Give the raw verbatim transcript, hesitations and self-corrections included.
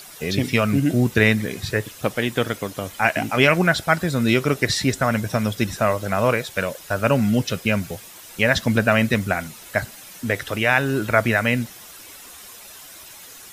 edición sí. cutre. Se, papelitos recortados. A, había algunas partes donde yo creo que sí estaban empezando a utilizar ordenadores, pero tardaron mucho tiempo. Y ahora es completamente en plan vectorial, rápidamente.